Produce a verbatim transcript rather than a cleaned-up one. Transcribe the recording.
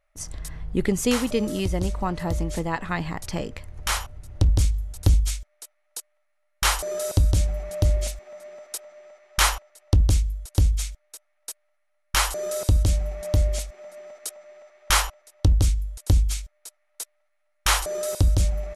You can see we didn't use any quantizing for that hi-hat take.